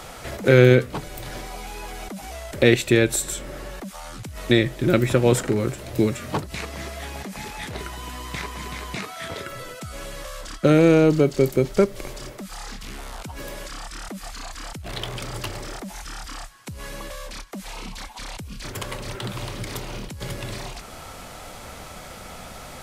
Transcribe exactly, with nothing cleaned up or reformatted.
Äh. Echt jetzt? Nee, den habe ich da rausgeholt. Gut. Äh, bep, bep, bep, bep.